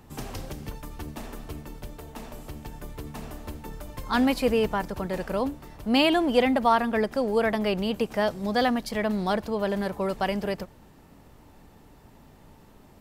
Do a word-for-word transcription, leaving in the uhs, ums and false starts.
அண்மை செய்தியை பார்த்துக் கொண்டிருக்கிறோம். மேலும் இரண்டு வாரங்களுக்கு ஊரடங்கை நீட்டிக்க முதலமைச்சரிடம் மருத்துவ வல்லுநர் குழு பரிந்துரை